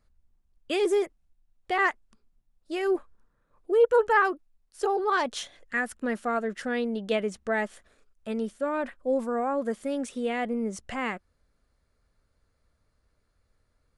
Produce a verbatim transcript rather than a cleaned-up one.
Is it that you weep about so much? Asked my father, trying to get his breath, and he thought over all the things he had in his pack.